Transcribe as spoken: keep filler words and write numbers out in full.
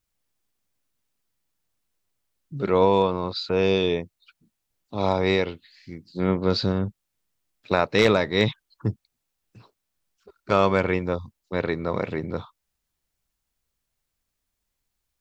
Bro, no sé. A ver, ¿qué qué me pasa? La tela, ¿qué? No, me rindo, me rindo, me rindo.